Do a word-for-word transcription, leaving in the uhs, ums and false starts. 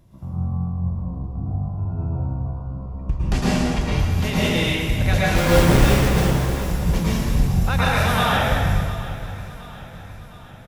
Hey, I got that. I got